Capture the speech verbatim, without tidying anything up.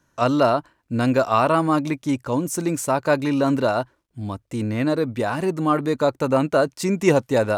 ಅಲ್ಲಾ ನಂಗ ಆರಾಮಾಗ್ಲಿಕ್ ಈ ಕೌನ್ಸಲಿಂಗ್ ಸಾಕಾಗ್ಲಿಲ್ಲಂದ್ರ ಮತ್ತಿನ್ನೇನರೆ ಬ್ಯಾರೆದ್ ಮಾಡ್ಬೇಕಾಗ್ತದ ಅಂತ ಚಿಂತಿ ಹತ್ಯಾದ.